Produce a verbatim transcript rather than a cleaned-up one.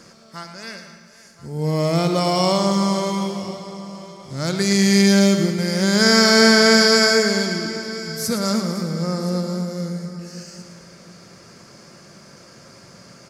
همه ولا علي ابن الحسين